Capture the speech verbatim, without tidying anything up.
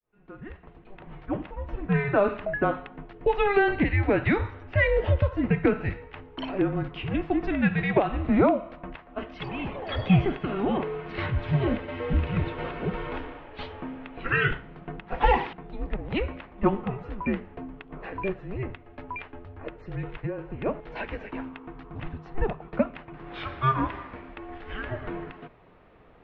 용품 침대에 나왔습니다. 호졸란 계류관유, 생황타 침대까지 다양한 기능성 침대들이 많은데요. 아침이 삭히셨어요. 참 좋아요. 어디에 좋아요? 집에! 임금님, 용품 침대 달달주인 아침을 기대하세요. 자기야 자기야, 우리도 침대 바꿀까? 침대는?